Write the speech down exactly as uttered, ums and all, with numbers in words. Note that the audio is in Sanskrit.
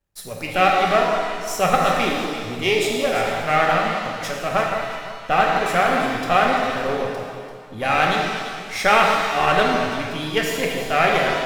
स्वपिता इव सः अपि विदेशीयराष्ट्राणां पक्षतः तादृशानि युद्धानि अकरोत् यानि शाह् आलम् द्वितीयस्य हिताय